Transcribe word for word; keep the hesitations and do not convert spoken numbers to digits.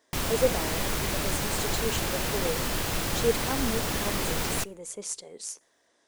Isabella had been at this institution before. She had come with Pansy to see the sisters.